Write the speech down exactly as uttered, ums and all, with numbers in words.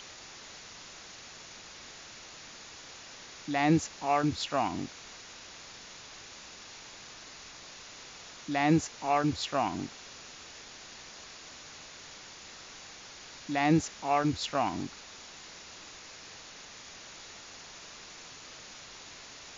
Lance Armstrong. Lance Armstrong. Lance Armstrong.